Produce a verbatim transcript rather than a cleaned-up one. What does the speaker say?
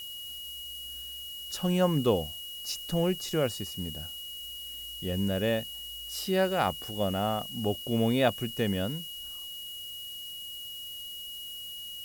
청염도, 치통을 치료할 수 있습니다. 옛날에 치아가 아프거나 목구멍이 아플 때면